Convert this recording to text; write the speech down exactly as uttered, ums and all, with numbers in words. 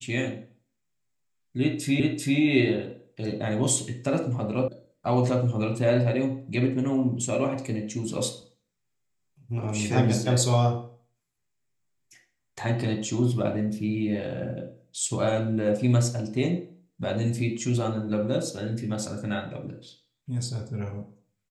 يعني لقيت في لقيت في يعني بص الثلاث محاضرات، اول ثلاث محاضرات اللي قالت عليهم جابت منهم سؤال واحد كان تشوز اصلا. مش فاهم الامتحان كان كام ازاي. سؤال؟ امتحان كانت تشوز، بعدين في آه، سؤال في مسألتين، بعدين في تشوز عن اللابلاس، بعدين في مسألتين عن اللابلاس. يا ساتر يا رب.